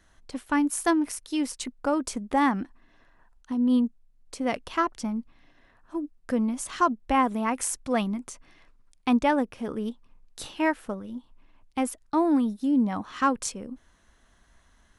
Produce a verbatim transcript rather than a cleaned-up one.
to find some excuse to go to them. I mean, to that captain. Oh, goodness, how badly I explain it. And delicately, carefully, as only you know how to.